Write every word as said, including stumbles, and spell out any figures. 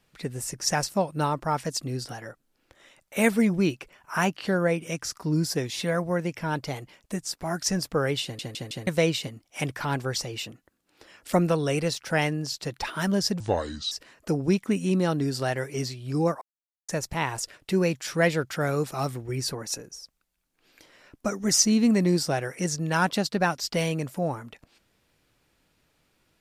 to the Successful Nonprofits newsletter. Every week, I curate exclusive, share-worthy content that sparks inspiration, innovation, and conversation. From the latest trends to timeless advice, the weekly email newsletter is your access pass to a treasure trove of resources. But receiving the newsletter is not just about staying informed.